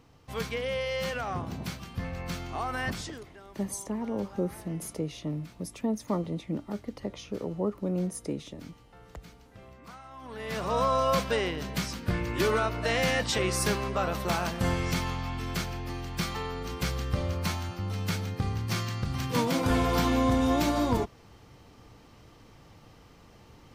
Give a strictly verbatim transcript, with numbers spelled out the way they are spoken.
Forget all, all that you've done. The Stadelhofen station was transformed into an Architecture Award-winning station. My only hope is you're up there chasing butterflies.